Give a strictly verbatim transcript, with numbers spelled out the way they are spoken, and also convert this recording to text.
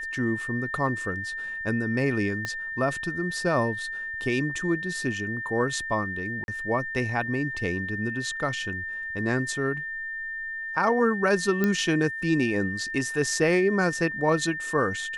withdrew from the conference, and the Malians, left to themselves, came to a decision corresponding with what they had maintained in the discussion, and answered, "Our resolution, Athenians, is the same as it was at first.